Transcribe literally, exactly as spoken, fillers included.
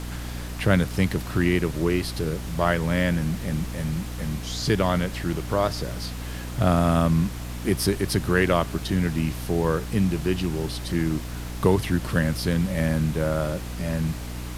trying to think of creative ways to buy land and, and, and, and sit on it through the process. Um, it's a, it's a great opportunity for individuals to go through Cranston and uh, and